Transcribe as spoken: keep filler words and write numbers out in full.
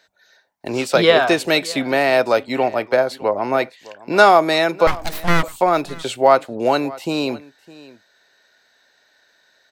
And he's like, yeah. if this makes you mad, like, you don't like basketball. I'm like, no, man, but it's not fun to just watch one team